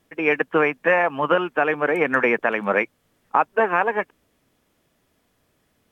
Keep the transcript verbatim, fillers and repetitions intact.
எடுத்து வைத்த முதல் தலைமுறை என்னுடைய தலைமுறை. அந்த காலகட்ட